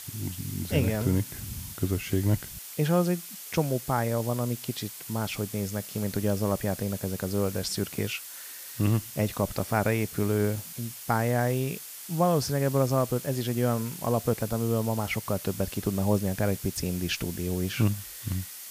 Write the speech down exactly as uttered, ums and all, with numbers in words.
zének tűnik a közösségnek. És az egy csomó pálya van, ami kicsit máshogy néznek ki, mint ugye az alapjátéknak ezek a zöldes, szürkés, uh-huh. egy kaptafára épülő pályái. Valószínűleg ebből az alapötlet, ez is egy olyan alapötlet, amiből ma már sokkal többet ki tudna hozni, akár egy pici indie stúdió is. Uh-huh.